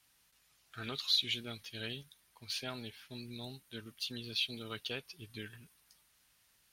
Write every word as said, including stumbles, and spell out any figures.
Un autre sujet d'intérêt concerne les fondements de l'optimisation de requête et de l'.